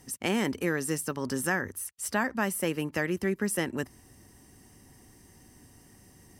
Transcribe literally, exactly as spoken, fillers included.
and irresistible desserts. Start by saving thirty-three percent with